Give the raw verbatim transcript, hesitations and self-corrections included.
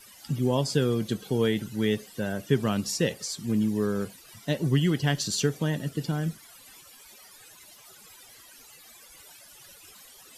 you also deployed with uh, Fibron six when you were uh, were you attached to Surflant at the time?